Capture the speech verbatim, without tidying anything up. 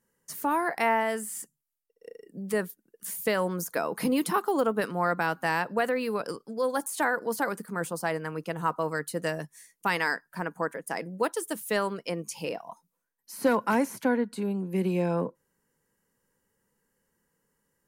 As far as the films go, can you talk a little bit more about that? Whether you, well, let's start, we'll start with the commercial side and then we can hop over to the fine art kind of portrait side. What does the film entail? So I started doing video